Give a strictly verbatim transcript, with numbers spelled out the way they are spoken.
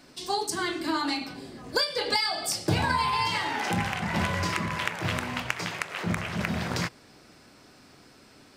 Full-time comic, Linda Belt. Give her a hand.